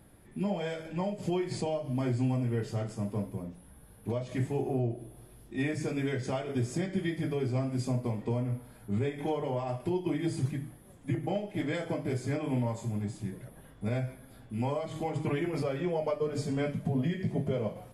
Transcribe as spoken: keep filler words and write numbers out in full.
Não, é, não foi só mais um aniversário de Santo Antônio. Eu acho que foi o, esse aniversário de cento e vinte e dois anos de Santo Antônio vem coroar tudo isso que, de bom que vem acontecendo no nosso município, né? Nós construímos aí um amadurecimento político, Peró,